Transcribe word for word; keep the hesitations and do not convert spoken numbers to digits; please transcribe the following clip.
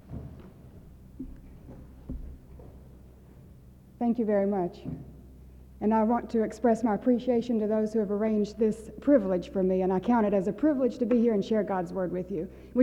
Thank you very much. And I want to express my appreciation to those who have arranged this privilege for me, and I count it as a privilege to be here and share God's word with you.